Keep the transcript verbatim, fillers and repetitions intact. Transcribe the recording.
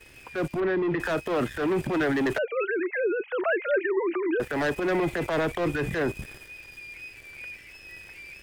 Să punem indicator, să nu punem limitator. Să mai punem un separator de sens.